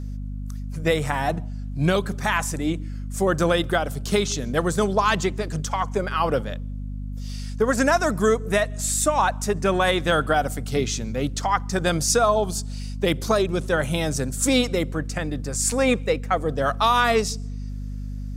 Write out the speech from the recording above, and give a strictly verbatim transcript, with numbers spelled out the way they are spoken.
They had no capacity for delayed gratification. There was no logic that could talk them out of it. There was another group that sought to delay their gratification. They talked to themselves. They played with their hands and feet. They pretended to sleep. They covered their eyes.